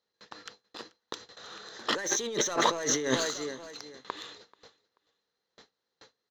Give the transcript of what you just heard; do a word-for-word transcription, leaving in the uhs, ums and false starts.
Гостиница Абхазия.